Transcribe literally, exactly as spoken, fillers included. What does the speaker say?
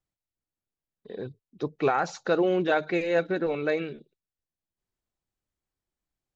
तो क्लास करूं जाके या फिर ऑनलाइन?